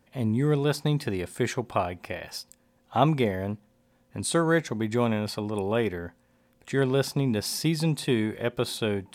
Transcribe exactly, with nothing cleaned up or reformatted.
and you are listening to the official podcast. I'm Garen, and Sir Rich will be joining us a little later, but you're listening to Season two, Episode